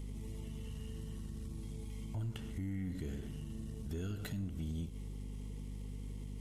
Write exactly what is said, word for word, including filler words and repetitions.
und Hügel wirken wie